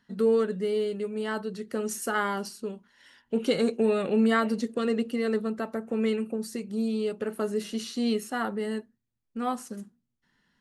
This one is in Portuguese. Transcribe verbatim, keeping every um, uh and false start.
dor dele, o miado de cansaço, o, que, o, o miado de quando ele queria levantar para comer e não conseguia, para fazer xixi, sabe? É- Nossa.